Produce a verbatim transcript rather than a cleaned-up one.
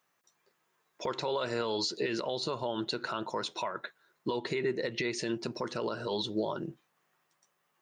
Portola Hills is also home to Concourse Park, located adjacent to Portola Hills One.